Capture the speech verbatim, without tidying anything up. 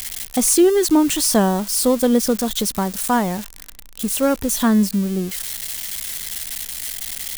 As soon as Montresor saw the little Duchess by the fire, he threw up his hands in relief.